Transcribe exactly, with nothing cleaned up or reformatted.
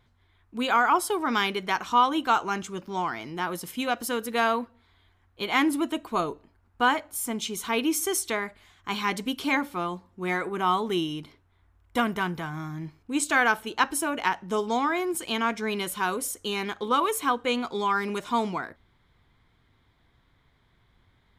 We are also reminded that Holly got lunch with Lauren. That was a few episodes ago. It ends with a quote, "But since she's Heidi's sister, I had to be careful where it would all lead." Dun dun dun. We start off the episode at the Laurens and Audrina's house, and Lo is helping Lauren with homework.